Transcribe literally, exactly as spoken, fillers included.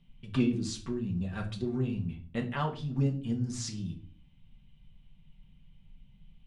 He gave a spring after the ring, and out he went in the sea.